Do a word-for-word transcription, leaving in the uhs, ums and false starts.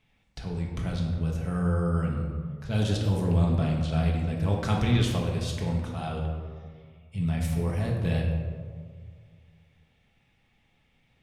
totally present with her, and because I was just overwhelmed by anxiety. Like the whole company just felt like a storm cloud in my forehead that